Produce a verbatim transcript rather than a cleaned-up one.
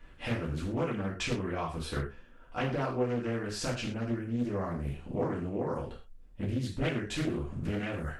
Heavens, what an artillery officer! I doubt whether there is such another in either army, or in the world. And he's better, too, than ever.